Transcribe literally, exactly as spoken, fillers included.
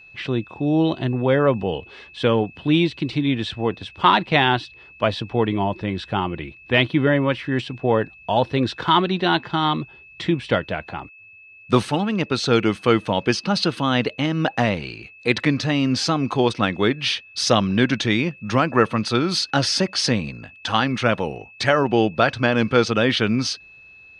actually cool and wearable. So please continue to support this podcast by supporting All Things Comedy. Thank you very much for your support. all things comedy dot com, tubestart dot com. The following episode of Fofop is classified M A. It contains some coarse language, some nudity, drug references, a sex scene, time travel, terrible Batman impersonations,